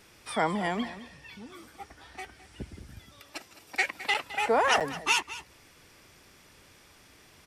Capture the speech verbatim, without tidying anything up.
from him. Good.